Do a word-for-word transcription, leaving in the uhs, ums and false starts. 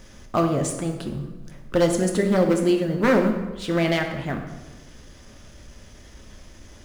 "Oh, yes, thank you." But as Mister Hill was leaving the room, she ran after him.